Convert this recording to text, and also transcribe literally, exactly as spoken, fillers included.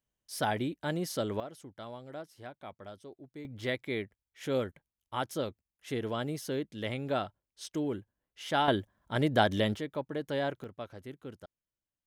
साडी आनी सलवार सूटावांगडाच ह्या कापडाचो उपेग जॅकेट, शर्ट, आचक, शेरवानी सयत लेहेंगा, स्टोल, शाल आनी दादल्यांचे कपडे तयार करपाखातीर करतात.